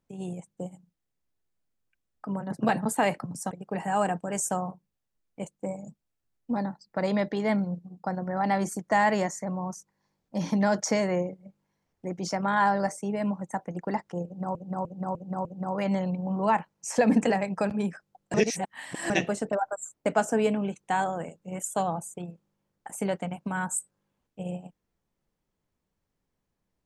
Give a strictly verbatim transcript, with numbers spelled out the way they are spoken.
Y este, como nos, bueno, vos sabés cómo son películas de ahora, por eso, este, bueno, por ahí me piden cuando me van a visitar y hacemos eh, noche de, de pijamada o algo así, vemos estas películas que no, no, no, no, no ven en ningún lugar, solamente las ven conmigo. Bueno, después yo te, paso- te paso bien un listado de, de eso, así, así lo tenés más. eh,